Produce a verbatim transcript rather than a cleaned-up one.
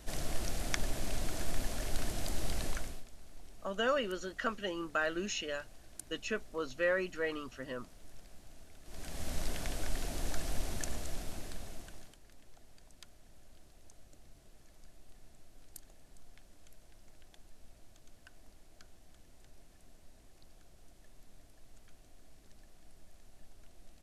Although he was accompanied by Lucia, the trip was very draining for him.